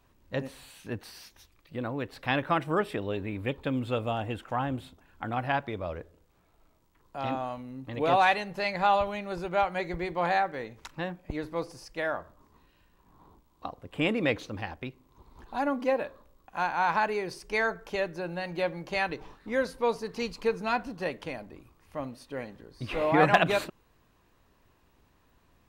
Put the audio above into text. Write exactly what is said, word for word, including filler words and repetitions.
It's, it's you know, it's kind of controversial. The victims of uh, his crimes are not happy about it. And, um, and it well, gets, I didn't think Halloween was about making people happy. Eh? You're supposed to scare them. Well, the candy makes them happy. I don't get it. Uh, uh, how do you scare kids and then give them candy? You're supposed to teach kids not to take candy from strangers. So I don't get